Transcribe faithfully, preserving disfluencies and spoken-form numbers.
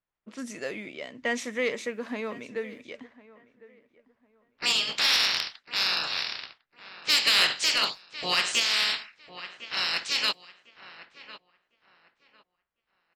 自己的语言，但是这也是个很有名的语言。明白。这个这个国家，呃，这个。